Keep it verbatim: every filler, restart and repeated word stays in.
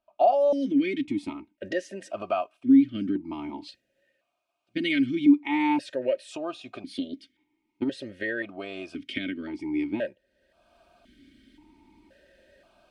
all the way to Tucson, a distance of about three hundred miles. Depending on who you ask or what source you consult, there are some varied ways of categorizing the event.